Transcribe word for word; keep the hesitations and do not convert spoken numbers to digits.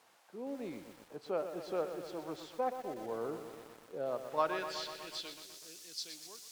Guni. It's a it's a it's a respectful word, uh, but it's it's a it's a word.